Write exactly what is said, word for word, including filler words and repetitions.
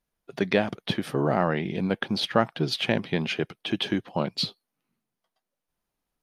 the gap to Ferrari in the Constructors' Championship to two points.